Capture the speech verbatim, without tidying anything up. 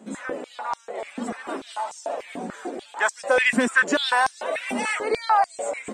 Ya devi festeggiare?